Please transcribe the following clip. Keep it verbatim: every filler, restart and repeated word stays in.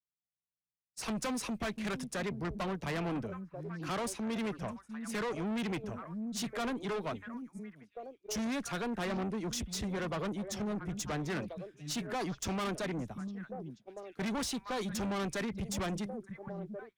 삼 점 삼팔 캐럿짜리 물방울 다이아몬드, 가로 삼 밀리미터, 세로 육 밀리미터, 시가는 일억 원. 주위에 작은 다이아몬드 육십칠 개를 박은 이 천연 비치 반지는 시가 육천만 원짜리입니다. 그리고 시가 이천만 원짜리 비치 반지